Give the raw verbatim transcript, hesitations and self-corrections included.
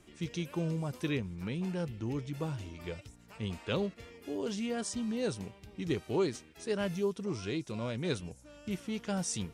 fiquei com uma tremenda dor de barriga. Então, hoje é assim mesmo, e depois será de outro jeito, não é mesmo? E fica assim,